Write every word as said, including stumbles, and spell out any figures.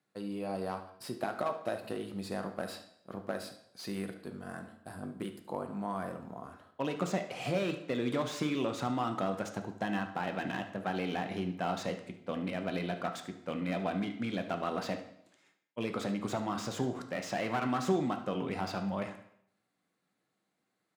Ja, ja sitä kautta ehkä ihmisiä rupesi rupes siirtymään tähän Bitcoin-maailmaan. Oliko se heittely jo silloin samankaltaista kuin tänä päivänä, että välillä hinta on seitsemänkymmentä tonnia, välillä kaksikymmentä tonnia, vai mi- millä tavalla se, oliko se niin kuin samassa suhteessa? Ei varmaan summat ollut ihan samoja.